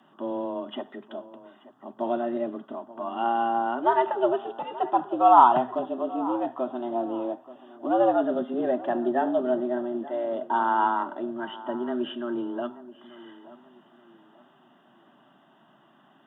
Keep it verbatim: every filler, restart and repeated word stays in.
cioè più top, ho poco da dire purtroppo. Uh, no, nel senso, questa esperienza è particolare, ha cose positive e cose negative. Una delle cose positive è che abitando praticamente a, in una cittadina vicino Lille,